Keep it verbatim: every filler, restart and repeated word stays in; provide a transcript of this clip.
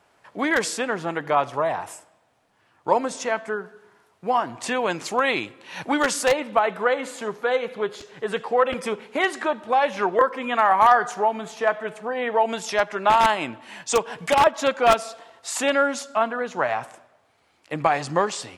We are sinners under God's wrath. Romans chapter one, two, and three. We were saved by grace through faith, which is according to His good pleasure working in our hearts. Romans chapter three, Romans chapter nine. So God took us sinners under His wrath, and by His mercy,